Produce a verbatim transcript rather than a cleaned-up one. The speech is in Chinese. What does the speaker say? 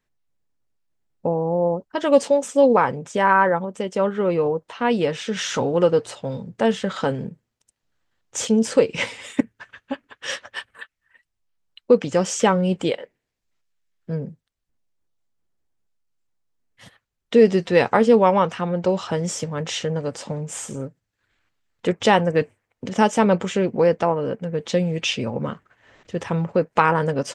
哦，它这个葱丝碗加，然后再浇热油，它也是熟了的葱，但是很清脆，会比较香一点。嗯，对对对，而且往往他们都很喜欢吃那个葱丝，就蘸那个，它下面不是我也倒了那个蒸鱼豉油嘛，就他们会扒拉那个